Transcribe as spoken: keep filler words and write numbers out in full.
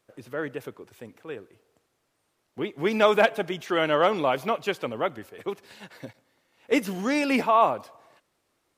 it's very difficult to think clearly. We, we know that to be true in our own lives, not just on the rugby field. It's really hard